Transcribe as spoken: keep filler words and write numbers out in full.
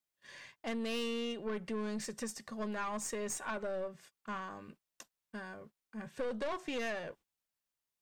and they were doing statistical analysis out of um, uh, uh, Philadelphia